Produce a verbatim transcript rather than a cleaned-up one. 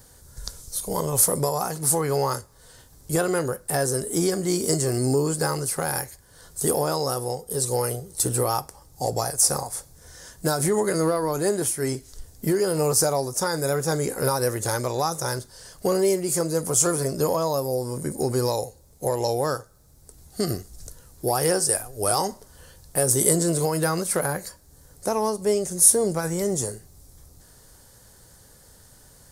Let's go on a little further. But before we go on, you got to remember, as an E M D engine moves down the track, the oil level is going to drop all by itself. Now, if you're working in the railroad industry, you're going to notice that all the time, that every time you, or not every time, but a lot of times, when an E M D comes in for servicing, the oil level will be, will be low or lower. Hmm. Why is that? Well, as the engine's going down the track, that oil is being consumed by the engine.